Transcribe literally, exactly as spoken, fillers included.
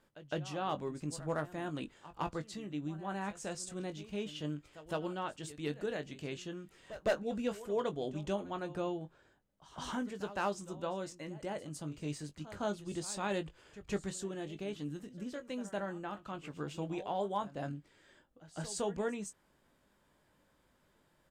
a job where we can support our family, opportunity. We want access to an education that will not just be a good education, but will be affordable. We don't want to go hundreds of thousands of dollars in debt in some cases because we decided to pursue an education. Th- these are things that are not controversial. We all want them. Uh, so Bernie's